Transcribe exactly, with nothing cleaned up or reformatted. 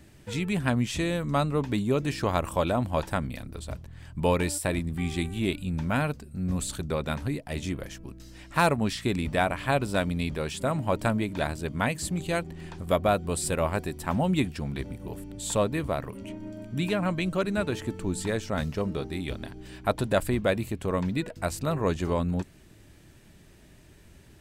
جیبی همیشه من را به یاد شوهر خاله‌ام حاتم می اندازد. بارزترین ویژگی این مرد نسخه دادنهای عجیبش بود. هر مشکلی در هر زمینه‌ای داشتم حاتم یک لحظه مکث می کرد و بعد با صراحت تمام یک جمله می گفت، ساده و رک. دیگر هم به این کاری نداشت که توصیه‌اش را انجام داده یا نه. حتی دفعه بعدی که تو را میدید اصلا راجع به آن موضوع